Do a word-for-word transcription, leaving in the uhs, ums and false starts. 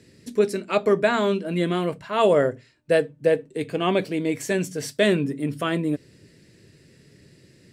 This puts an upper bound on the amount of power that, that economically makes sense to spend in finding